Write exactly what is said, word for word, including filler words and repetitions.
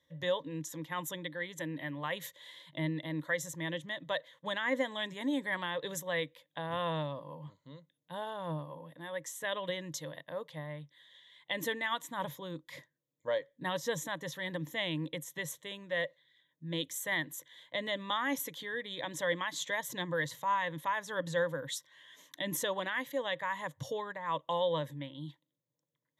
built and some counseling degrees and, and life and, and crisis management. But when I then learned the Enneagram, I, it was like, oh, mm-hmm. oh, and I like settled into it. Okay. And so now it's not a fluke. Right. Now it's just not this random thing. It's this thing that makes sense. And then my security, I'm sorry, my stress number is five, and fives are observers. And so when I feel like I have poured out all of me,